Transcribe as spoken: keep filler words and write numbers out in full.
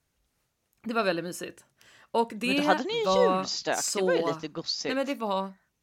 Det var väldigt mysigt. Och det men då hade ni ju julstök, det var ju lite gossigt. Nej men det var,